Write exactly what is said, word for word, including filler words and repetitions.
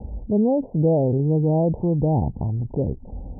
The next day the lads were back on the cake.